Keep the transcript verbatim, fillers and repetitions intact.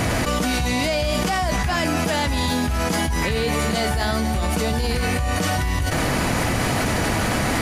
Tu es de bonne famille et très intentionné.